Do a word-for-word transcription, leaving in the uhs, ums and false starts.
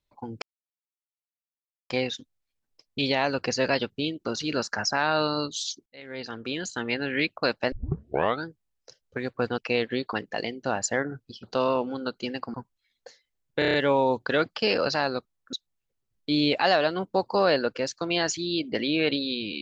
con queso. Y ya lo que es el gallo pinto, sí, los casados, el rice and beans también es rico, depende de cómo lo hagan, porque pues no quede rico el talento de hacerlo y todo el mundo tiene como, pero creo que, o sea, lo, y al hablando un poco de lo que es comida así, delivery